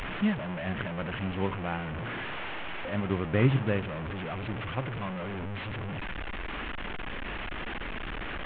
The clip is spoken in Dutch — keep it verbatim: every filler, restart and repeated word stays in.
Ja. En, en, en waar er geen zorgen waren. En waardoor we bezig bleven ook. Dus af en toe vergat ik gewoon.